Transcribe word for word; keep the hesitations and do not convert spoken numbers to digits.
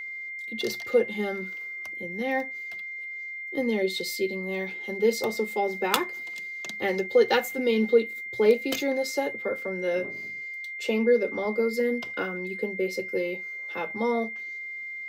You could just put him in there, and there he's just seating there. And this also falls back, and the play, that's the main play, play feature in this set, apart from the chamber that Maul goes in. Um, you can basically have Maul